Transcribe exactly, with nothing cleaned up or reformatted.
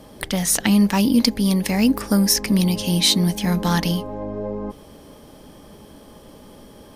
practice, I invite you to be in very close communication with your body.